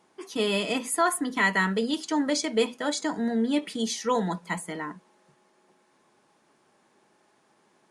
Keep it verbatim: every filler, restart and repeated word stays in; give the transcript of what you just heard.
که احساس می‌کردم به یک جنبش بهداشت عمومی پیشرو متصلم.